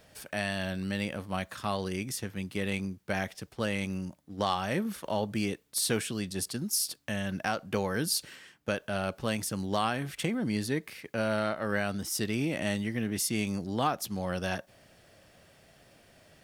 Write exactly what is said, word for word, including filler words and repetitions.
and many of my colleagues have been getting back to playing live, albeit socially distanced and outdoors, but uh, playing some live chamber music uh, around the city, and you're going to be seeing lots more of that